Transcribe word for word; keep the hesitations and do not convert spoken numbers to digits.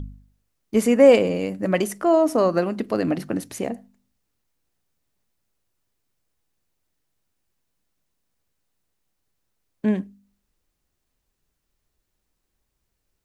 ¿Y así de, de mariscos o de algún tipo de marisco en especial? Mm.